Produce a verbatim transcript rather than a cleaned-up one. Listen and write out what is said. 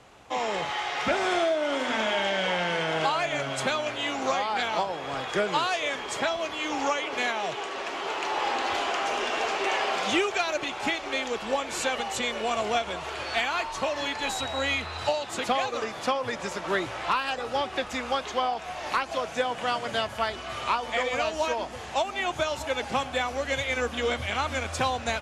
Oh, I am telling you right now. Oh, my goodness. I am telling you right now. You got to be kidding me with one seventeen, one eleven. And I totally disagree altogether. Totally, totally disagree. I had it one fifteen, one twelve. I saw Dale Brown win that fight. I would go and you know what? O'Neal Bell's going to come down. We're going to interview him, and I'm going to tell him that.